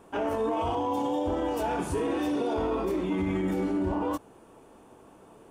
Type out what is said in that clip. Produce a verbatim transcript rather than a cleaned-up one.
wrong, I'm still in love with you.